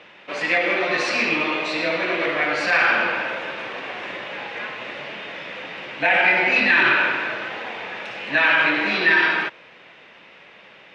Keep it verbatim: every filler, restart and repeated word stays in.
Sería bueno decirlo, sería bueno verbalizarlo. La Argentina, la Argentina